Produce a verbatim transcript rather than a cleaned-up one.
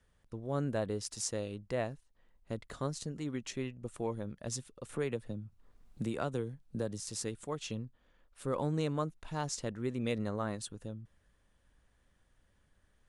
The one, that is to say, death, had constantly retreated before him as if afraid of him. The other, that is to say, fortune, for only a month past had really made an alliance with him.